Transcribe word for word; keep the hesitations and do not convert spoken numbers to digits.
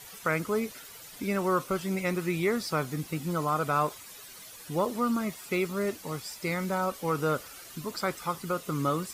frankly, you know, we're approaching the end of the year, so I've been thinking a lot about what were my favorite or standout or the books I talked about the most